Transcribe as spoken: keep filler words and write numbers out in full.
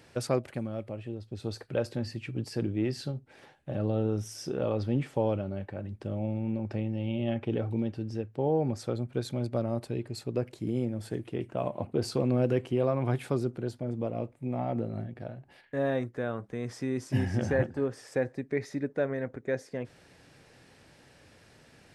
Engraçado porque a maior parte das pessoas que prestam esse tipo de serviço, elas, elas vêm de fora, né, cara? Então não tem nem aquele argumento de dizer, pô, mas faz um preço mais barato aí que eu sou daqui, não sei o que e tal. A pessoa não é daqui, ela não vai te fazer preço mais barato, nada, né, cara? É, então, tem esse, esse, esse certo, esse certo empecilho também, né? Porque assim,